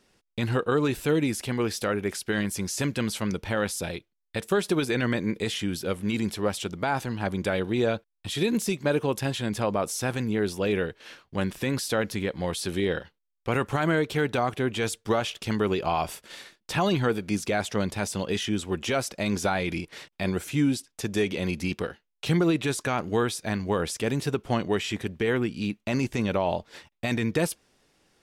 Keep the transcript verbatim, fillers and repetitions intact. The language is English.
In her early thirties, Kimberly started experiencing symptoms from the parasite. At first, it was intermittent issues of needing to rush to the bathroom, having diarrhea, and she didn't seek medical attention until about seven years later, when things started to get more severe. But her primary care doctor just brushed Kimberly off, telling her that these gastrointestinal issues were just anxiety, and refused to dig any deeper. Kimberly just got worse and worse, getting to the point where she could barely eat anything at all, and in desperation,